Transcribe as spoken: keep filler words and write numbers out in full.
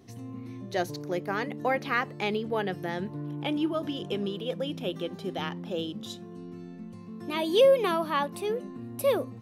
Just click on or tap any one of them, and you will be immediately taken to that page. Now you know how to, too.